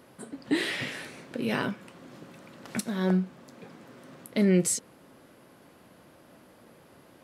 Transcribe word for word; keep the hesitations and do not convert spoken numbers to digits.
But yeah. Um, and